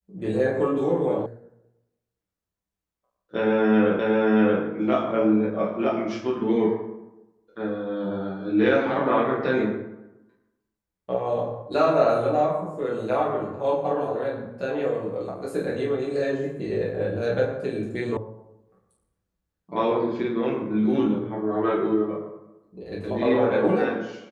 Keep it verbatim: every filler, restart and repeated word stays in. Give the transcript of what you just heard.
بيلاقي كل دور ولا؟ آه آه لا ال- آه لا مش كولد وور. آه اللي هي الحرب العالمية التانية. اه لا، انا اللي انا عارفه في اللعب اللي هو الحرب العالميه الثانيه والاحداث القديمه دي، اللي هي جي تي اللي هي باتل فيلد. اه باتل فيلد واحد الأولى، الحرب العالمية الأولى بقى. دي الحرب ما العالميه الاولى. لعبتهاش.